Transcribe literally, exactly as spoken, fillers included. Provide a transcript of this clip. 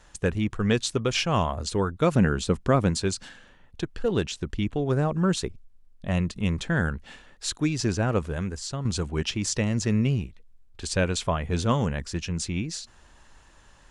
that he permits the bashas, or governors of provinces, to pillage the people without mercy, and in turn squeezes out of them the sums of which he stands in need to satisfy his own exigencies.